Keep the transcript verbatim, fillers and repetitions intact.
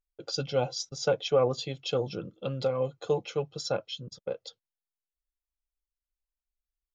books address the sexuality of children and our cultural perceptions of it.